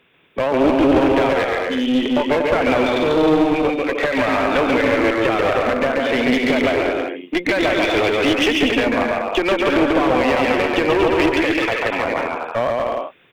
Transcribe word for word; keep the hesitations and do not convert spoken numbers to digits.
တော့ဝိတုကြတယ်ဒီဩဂတ်နောက်ဆုံးအထက်မှာလုံးမယ်လို့ကြားတော့အတအချိန်ကြီးကလိုက်ဒီကလိုက်ဆိုတော့ဒီဖြစ်ဖြစ်ထဲမှာကျွန်တော်ဘယ်လိုပါဝင်ရလဲကျွန်တော်တို့ပြည့်ပြည့်ထိုင်ထိုင်ပါနော်